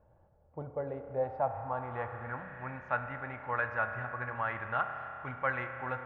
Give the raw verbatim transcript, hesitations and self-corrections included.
പുൽപ്പള്ളി ദേശാഭിമാനി ലേഖകനും മുൻ സന്ദീപനി കോളേജ് അധ്യാപകനുമായിരുന്ന പുൽപ്പള്ളി കുള